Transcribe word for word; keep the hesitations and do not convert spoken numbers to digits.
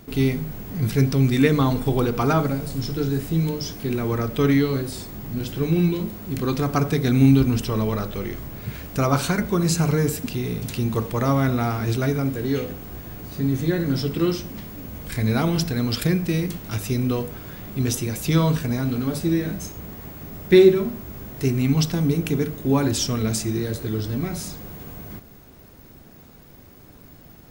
que enfrenta un dilema, un juego de palabras. Nosotros decimos que el laboratorio es nuestro mundo y por otra parte que el mundo es nuestro laboratorio. Trabajar con esa red que, que incorporaba en la slide anterior significa que nosotros generamos, tenemos gente haciendo investigación, generando nuevas ideas, pero tenemos también que ver cuáles son las ideas de los demás.